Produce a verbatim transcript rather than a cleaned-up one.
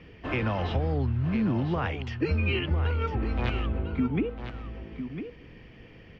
in a whole new light. You mean? You mean?